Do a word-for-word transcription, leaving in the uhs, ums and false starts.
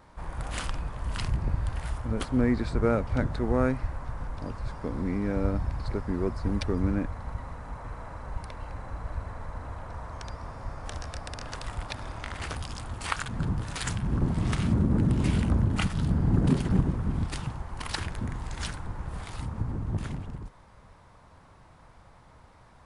And that's me just about packed away. I've just got me uh, slippy rods in for a minute.